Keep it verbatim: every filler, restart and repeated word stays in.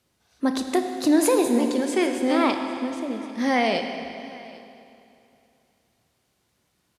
まあきっと気のせいですね。気のせいですね。はい、気のせいです。はい。